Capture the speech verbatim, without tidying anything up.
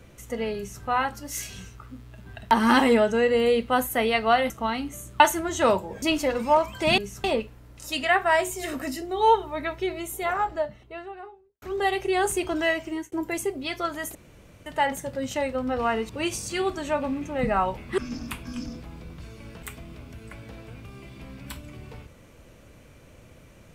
três, quatro, cinco. Ai, eu adorei. Posso sair agora? Coins. Próximo jogo. Gente, eu vou ter que gravar esse jogo de novo, porque eu fiquei viciada. Eu jogava quando eu era criança e quando eu era criança não percebia todos esses detalhes que eu tô enxergando agora. O estilo do jogo é muito legal.